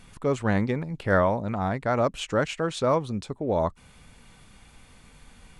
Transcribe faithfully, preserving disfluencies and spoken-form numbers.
goes Rangan and Carol and I got up, stretched ourselves, and took a walk.